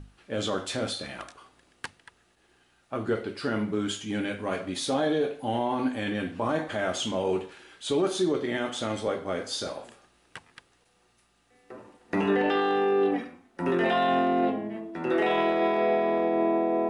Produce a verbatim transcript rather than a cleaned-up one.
as our test amp. I've got the Trim Boost unit right beside it, on and in bypass mode. So let's see what the amp sounds like by itself.